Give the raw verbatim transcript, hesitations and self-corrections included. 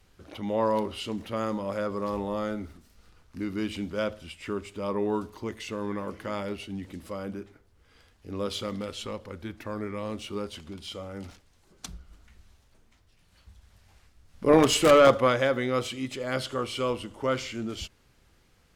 Tomorrow sometime I'll have it online, new vision baptist church dot org. Click Sermon Archives and you can find it. Unless I mess up, I did turn it on, so that's a good sign. But I want to start out by having us each ask ourselves a question. This